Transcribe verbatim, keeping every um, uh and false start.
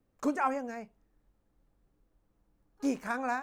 คุณจะเอายังไงกี่ครั้งแล้ว